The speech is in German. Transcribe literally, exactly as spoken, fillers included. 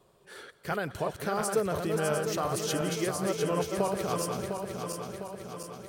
Kann ein Podcaster, nachdem er scharfes Chili gegessen hat, immer noch podcasten?